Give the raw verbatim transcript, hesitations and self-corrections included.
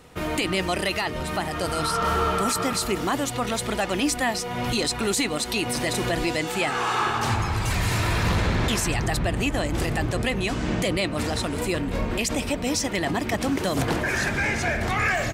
Tenemos regalos para todos. Pósters firmados por los protagonistas y exclusivos kits de supervivencia. Y si andas perdido entre tanto premio, tenemos la solución. Este G P S de la marca TomTom. ¡El G P S! ¡Corre!